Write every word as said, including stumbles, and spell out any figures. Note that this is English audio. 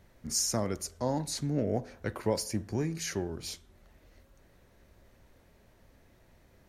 and sounded once more across the bleak shores.